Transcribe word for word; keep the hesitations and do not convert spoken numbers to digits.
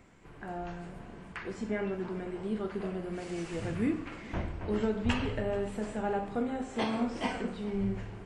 Euh, aussi bien dans le domaine des livres que dans le domaine des, des revues. Aujourd'hui, euh, ça sera la première séance d'une